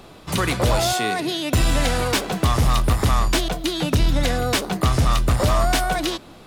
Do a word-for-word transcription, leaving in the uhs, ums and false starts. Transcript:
Pretty boy shit. Oh, he a gigolo. Uh-huh, uh-huh. He, he a gigolo. Uh-huh, uh-huh. Oh, he,